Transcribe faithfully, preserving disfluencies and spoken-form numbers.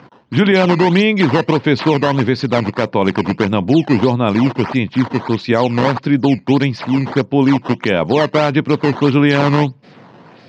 Juliano Domingues é professor da Universidade Católica de Pernambuco, jornalista, cientista social, mestre e doutor em ciência política. Boa tarde, professor Juliano.